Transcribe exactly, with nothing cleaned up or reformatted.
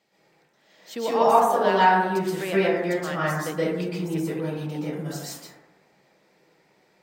She will also allow you to free up your time so that you can use it when you need it most.